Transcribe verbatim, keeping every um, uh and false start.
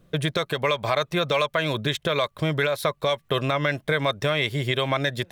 ଆୟୋଜିତ କେବଳ ଭାରତୀୟ ଦଳ ପାଇଁ ଉଦ୍ଦିଷ୍ଟ ଲକ୍ଷ୍ମୀ ବିଳାସ କପ୍ ଟୁର୍ଣ୍ଣାମେଣ୍ଟରେ ମଧ୍ୟ ଏହି ହିରୋମାନେ ଜିତିଥିଲେ।